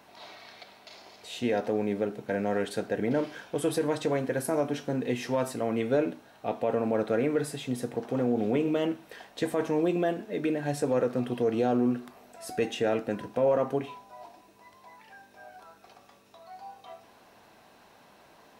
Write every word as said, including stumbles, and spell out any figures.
Și iată un nivel pe care nu am reușit să terminăm. O să observați ceva interesant: atunci când eșuați la un nivel, apare o numărătoare inversă și ni se propune un wingman. Ce face un wingman? Ei bine, hai să vă arăt în tutorialul special pentru power-up-uri.